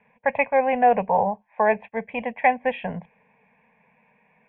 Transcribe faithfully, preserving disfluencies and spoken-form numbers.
particularly notable for its repeated transitions.